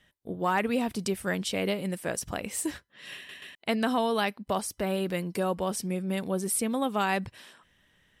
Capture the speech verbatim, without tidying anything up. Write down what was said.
why do we have to differentiate it in the first place? And the whole like boss babe and girl boss movement was a similar vibe.